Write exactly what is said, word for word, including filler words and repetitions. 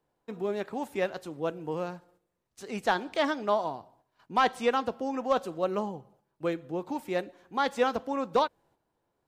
bùa nhà khu phiền ở chỗ quân bùa chỉ chẳng cái hàng nọ mai chia năm tập bung nó bùa chỗ quân lô bùa bùa khu phiền mai chia năm tập bung nó đốt